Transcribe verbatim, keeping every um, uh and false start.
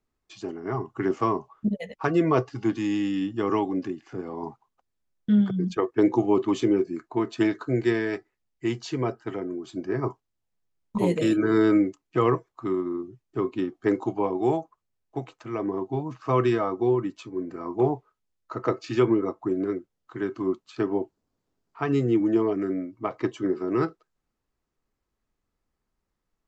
잖아요. 그래서 네네. 한인마트들이 여러 군데 있어요. 그 음, 저 밴쿠버 도심에도 있고 제일 큰 게 H마트라는 곳인데요. 네네. 거기는 여러 그 여기 밴쿠버하고 코키틀람하고 서리하고 리치몬드하고 각각 지점을 갖고 있는 그래도 제법 한인이 운영하는 마켓 중에서는